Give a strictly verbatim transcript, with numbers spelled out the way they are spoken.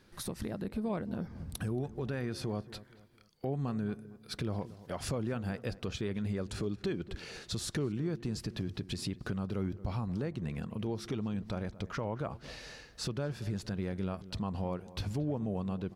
Så Fredrik, hur var det nu? Jo, och det är ju så att om man nu skulle ha, ja, följa den här ettårsregeln helt fullt ut, så skulle ju ett institut i princip kunna dra ut på handläggningen, och då skulle man ju inte ha rätt att klaga. Så därför finns det en regel att man har två månader